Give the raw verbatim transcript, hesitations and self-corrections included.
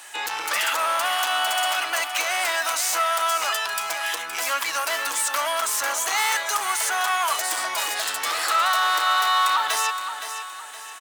Mejor me quedo solo y me olvido de tus cosas, de tus ojos.